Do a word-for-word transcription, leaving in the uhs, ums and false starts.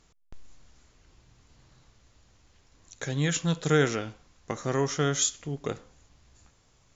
конечно treasure по хорошая штука